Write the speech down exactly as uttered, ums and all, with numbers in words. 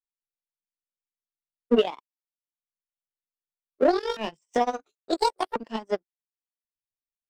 Yeah. Yeah. So you get different kinds of